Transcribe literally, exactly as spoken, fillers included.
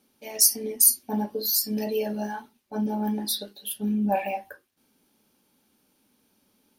Ea zenez, bandako zuzendaria bada, banda bana sortu zuen barreak.